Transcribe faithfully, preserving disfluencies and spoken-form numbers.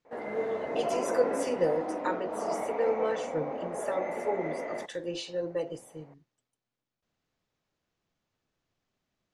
It is considered a medicinal mushroom in some forms of traditional medicine.